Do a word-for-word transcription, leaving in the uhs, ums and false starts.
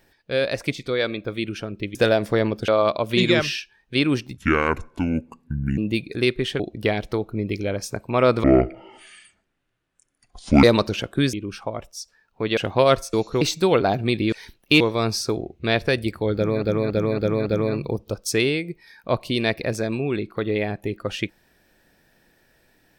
Ez kicsit olyan, mint a vírus antivédelem, folyamatos a, a vírus, vírus gyártók mindig lépésre, gyártók mindig le lesznek maradva. Folyamatos a küzdvírus harc, hogy a harcokról és dollármillió évről van szó, mert egyik oldalon, oldalon, oldalon, oldalon, oldalon ott a cég, akinek ezen múlik, hogy a játék a sik